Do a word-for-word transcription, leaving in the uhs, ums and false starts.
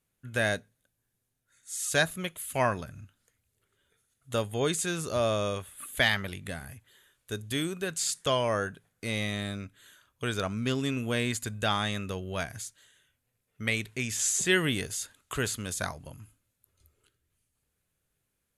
that Seth MacFarlane, the voices of Family Guy, the dude that starred in, what is it, A Million Ways to Die in the West, made a serious Christmas album.